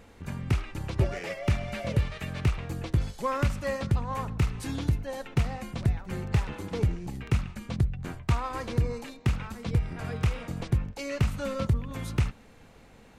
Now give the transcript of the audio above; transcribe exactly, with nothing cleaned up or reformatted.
One step on, two step back, well, the oh yeah, oh yeah, oh yeah. It's the rules.